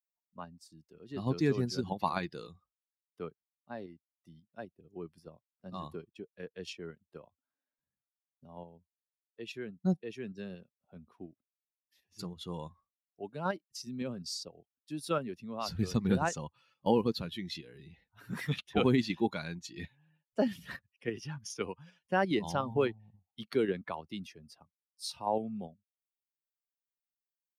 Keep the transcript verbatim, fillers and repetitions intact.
蛮值得。而且然后第二天是红发艾德，对，艾迪艾德我也不知道，但是对，嗯、就 Ed Sheeran 对吧、啊？然后 Ed Sheeran 那 Ed Sheeran 真的很酷。怎么说？我跟他其实没有很熟，就是虽然有听过他的歌，所以没有很熟，偶尔会传讯息而已。我会一起过感恩节，但可以这样说，但他演唱会一个人搞定全场，哦、超猛。